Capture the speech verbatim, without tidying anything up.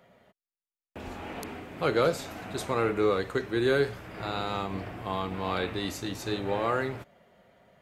Hi guys, just wanted to do a quick video um, on my D C C wiring.